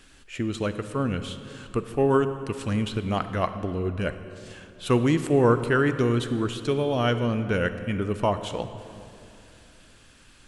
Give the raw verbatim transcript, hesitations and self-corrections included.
She was like a furnace, but forward the flames had not got below deck. So we four carried those who were still alive on deck into the forecastle.